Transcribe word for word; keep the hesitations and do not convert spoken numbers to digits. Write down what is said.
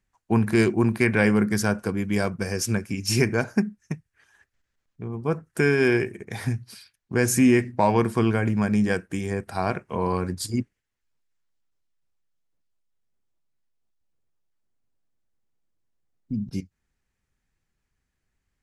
उनके उनके ड्राइवर के साथ कभी भी आप बहस न कीजिएगा। बहुत वैसी एक पावरफुल गाड़ी मानी जाती है थार। और जीप। जी।